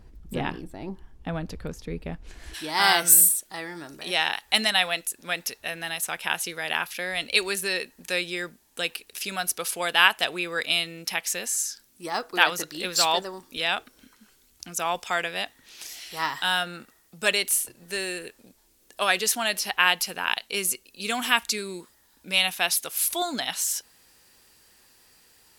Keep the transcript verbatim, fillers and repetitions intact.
It's yeah. amazing. I went to Costa Rica. Yes, um, I remember. Yeah, and then I went went to, and then I saw Cassie right after, and it was the the year like a few months before that that we were in Texas. Yep, we that were was at the beach. It was all the... yep, it was all part of it. Yeah. Um, but it's the oh, I just wanted to add to that is you don't have to manifest the fullness